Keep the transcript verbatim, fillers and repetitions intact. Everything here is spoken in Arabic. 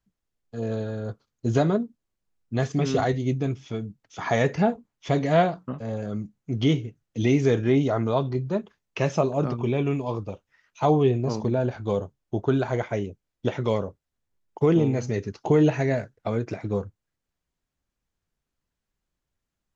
آه، زمن ناس ماشيه امم. عادي جدا في في حياتها، فجاه اه. آم، جه ليزر ري عملاق جدا، كسر الارض اه. كلها لونه اخضر، حول الناس اه. كلها لحجاره، وكل حاجه حيه لحجاره. كل الناس اه. ماتت، كل حاجه حولت لحجاره.